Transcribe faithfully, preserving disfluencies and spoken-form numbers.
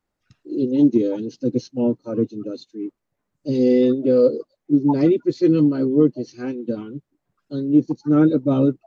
in India, and it's like a small cottage industry. And uh, ninety percent of my work is hand done. And if it's not about